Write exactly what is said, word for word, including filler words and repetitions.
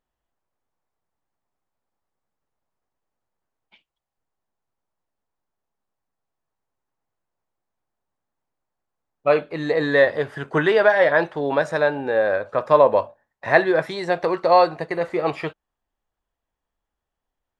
طيب ال ال في الكلية بقى يعني أنتم مثلًا آه، كطلبة، هل بيبقى في زي ما أنت قُلت آه، أنت كده في أنشطة